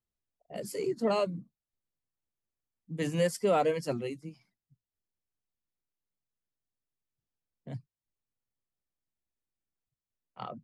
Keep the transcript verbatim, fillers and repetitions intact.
ऐसे ही थोड़ा बिजनेस के बारे में चल रही थी। आप